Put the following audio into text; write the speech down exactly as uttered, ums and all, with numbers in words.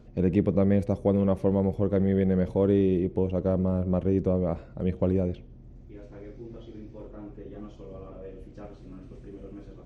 el equipo también está jugando de una forma mejor que a mí viene mejor y, y puedo sacar más, más rédito a, a mis cualidades. ¿Y hasta qué punto ha sido importante, ya no solo a la hora del fichaje, sino en estos primeros meses, la